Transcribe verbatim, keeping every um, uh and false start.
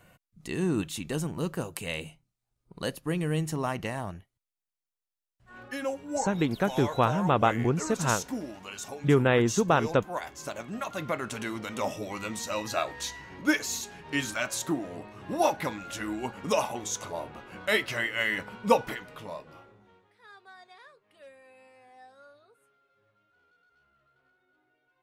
Dude, she doesn't look okay. Let's bring her in to lie down. Xác định các từ khóa mà bạn muốn xếp hạng. Điều này giúp bạn tập This is that school. Welcome to the Host Club, aka the Pimp Club.